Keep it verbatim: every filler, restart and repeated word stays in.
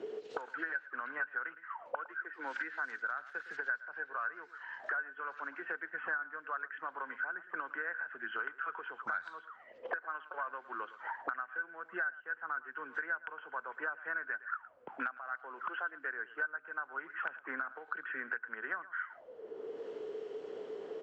το οποίο η αστυνομία θεωρεί ότι χρησιμοποίησαν οι δράστες στις δεκαεπτά Φεβρουαρίου κατά τη δολοφονική επίθεση εναντίον του Αλέξη Μαυρομιχάλη, στην οποία έχασε τη ζωή του εικοσιοκτάχρονος Στέφανος Παπαδόπουλος. Να αναφέρουμε ότι οι αρχές αναζητούν τρία πρόσωπα τα οποία φαίνεται να παρακολουθούσαν την περιοχή αλλά και να βοήθησαν στην απόκρυψη τεκμηρίων.